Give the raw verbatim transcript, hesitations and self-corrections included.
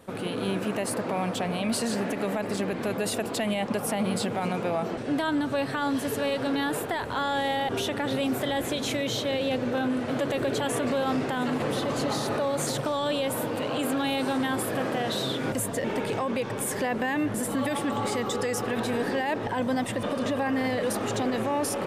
I widać to połączenie. I myślę, że dlatego warto, żeby to doświadczenie docenić, żeby ono było. Dawno pojechałam ze swojego miasta, ale przy każdej instalacji czuję się, jakbym do tego czasu byłam tam. Przecież to szkło jest i z mojego miasta też. Jest taki obiekt z chlebem. Zastanawiałyśmy się, czy to jest prawdziwy chleb, albo na przykład podgrzewany, rozpuszczony wosk.